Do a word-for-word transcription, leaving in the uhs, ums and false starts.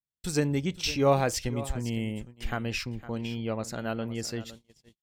تو زندگی چیا هست که میتونی کمشون کنی، یا مثلا الان یه سری